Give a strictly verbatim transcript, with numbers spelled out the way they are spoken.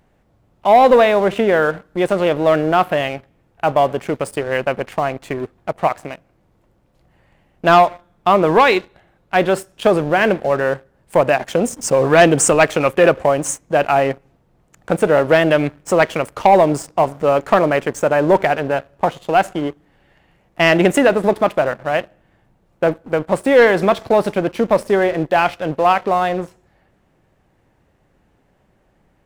all the way over here, we essentially have learned nothing about the true posterior that we're trying to approximate. Now, on the right, I just chose a random order for the actions, so a random selection of data points that I consider a random selection of columns of the kernel matrix that I look at in the partial Cholesky. And you can see that this looks much better, right? The, the posterior is much closer to the true posterior in dashed and black lines.